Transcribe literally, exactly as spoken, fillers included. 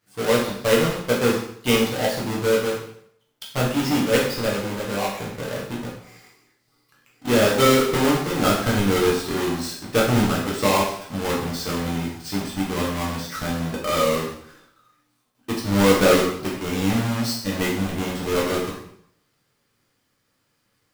for to play them, but those games will also be available on P C, right? So that would be another option for a lot of people. Yeah, the, the one thing I've kind of noticed is definitely Microsoft more than Sony seems to be going on this trend of it's more about the games and making the games available